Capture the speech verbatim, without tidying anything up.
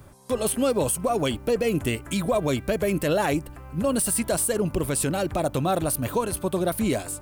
Con los nuevos Huawei P veinte y Huawei P veinte Lite, no necesitas ser un profesional para tomar las mejores fotografías.